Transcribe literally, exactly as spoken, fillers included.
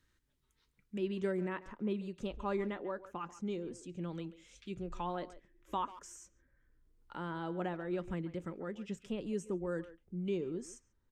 Maybe during that time, maybe you can't call your network Fox News. You can only, you can call it Fox, uh, whatever. You'll find a different word. You just can't use the word news